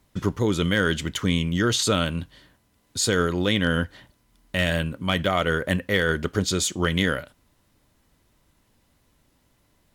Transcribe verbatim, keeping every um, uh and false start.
to propose a marriage between your son, Ser Lehner, and my daughter and heir, the Princess Rhaenyra.